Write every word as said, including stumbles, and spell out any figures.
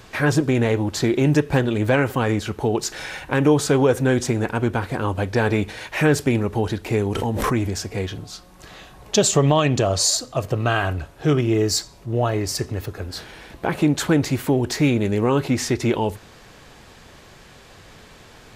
hasn't been able to independently verify these reports, and also worth noting that Abu Bakr al-Baghdadi has been reported killed on previous occasions. Just remind us of the man, who he is, why he is significant. Back in twenty fourteen, in the Iraqi city of